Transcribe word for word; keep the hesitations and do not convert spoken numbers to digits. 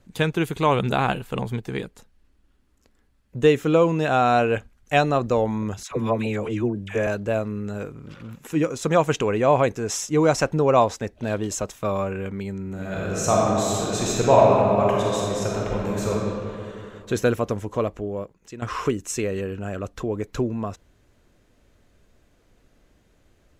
Kan inte du förklara vem det är för de som inte vet? Dave Filoni är en av dem som var med och gjorde den, för, som jag förstår det, jag har inte, jo jag har sett några avsnitt när jag visat för min eh, sambos systerbarn och varit hos oss och sett på någonting, så, så istället för att de får kolla på sina skitserier, den här jävla Tåget Thomas.